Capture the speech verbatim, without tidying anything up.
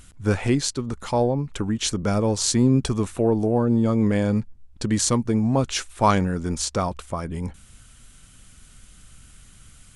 The haste of the column to reach the battle seemed to the forlorn young man to be something much finer than stout fighting.